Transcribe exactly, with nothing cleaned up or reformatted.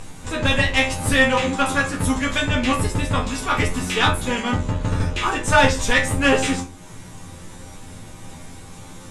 In deine Eckzähne, um das Ganze zu gewinnen, muss ich dich noch nicht mal richtig ernst nehmen. Alter, ich check's nicht. Ich